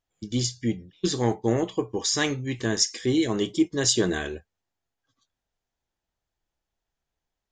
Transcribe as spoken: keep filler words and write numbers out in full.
Il dispute douze rencontres pour cinq buts inscrits en équipe nationale.